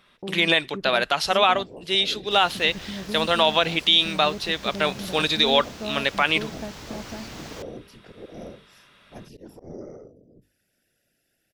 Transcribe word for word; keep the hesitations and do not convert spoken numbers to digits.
Green line পড়তে পারে। তাছাড়াও আরো যে ইস্যুগুলো আছে, যেমন ধরেন ওভার হিটিং বা হচ্ছে আপনার ফোনে যদি মানে পানি